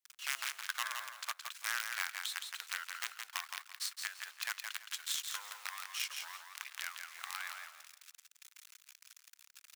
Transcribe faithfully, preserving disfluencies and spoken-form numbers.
Hugh and Carl tucked their naps into their coat pockets and attempted to stroll nonchalantly down the aisle.